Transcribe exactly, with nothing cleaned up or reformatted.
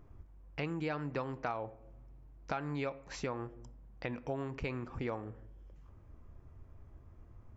Engyam Dong Tao, Tan Yeok Seong, and Ong Keng Yong.